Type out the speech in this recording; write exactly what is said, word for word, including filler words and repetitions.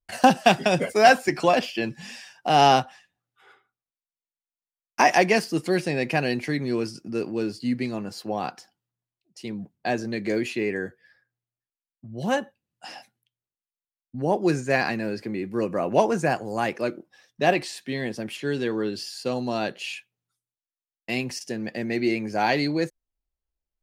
So that's the question. Uh, I, I guess the first thing that kind of intrigued me was the, was you being on a SWAT team as a negotiator. What, what was that? I know it's going to be real broad. What was that like? Like that experience, I'm sure there was so much angst and, and maybe anxiety with